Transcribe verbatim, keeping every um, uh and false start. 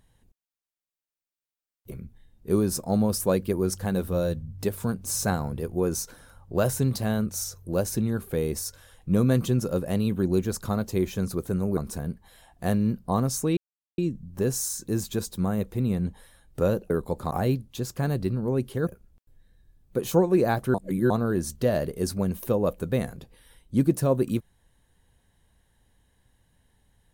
It was almost like it was kind of a different sound. It was less intense, less in your face, no mentions of any religious connotations within the content, and honestly, this is just my opinion, but I just kind of didn't really care. But shortly after Your Honor is Dead is when Phil left the band. You could tell that even